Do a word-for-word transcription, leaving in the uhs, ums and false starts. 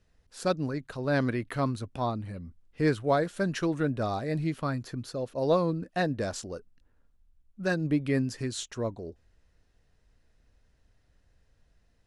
Suddenly, calamity comes upon him. His wife and children die, and he finds himself alone and desolate. Then begins his struggle.